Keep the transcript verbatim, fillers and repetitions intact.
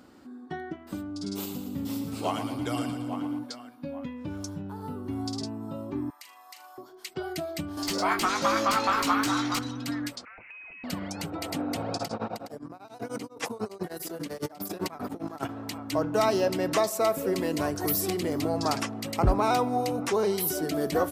One done, one done, Odo aye me basa free me na ko si me mama. Anoma wu ko ise me do